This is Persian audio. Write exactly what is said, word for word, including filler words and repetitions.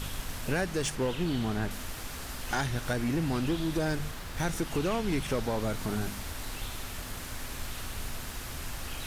ردش باقی میماند. اهل قبیله مانده بودند حرف کدام یک را باور کنند.